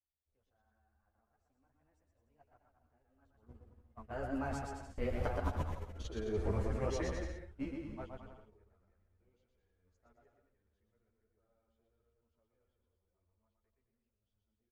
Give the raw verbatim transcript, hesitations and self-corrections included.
Cada vez más eh, eh, por decirlo así, y más.